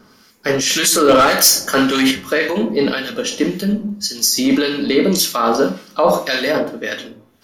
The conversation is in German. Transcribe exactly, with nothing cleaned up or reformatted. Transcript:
Ein Schlüsselreiz kann durch Prägung in einer bestimmten, sensiblen Lebensphase auch erlernt werden.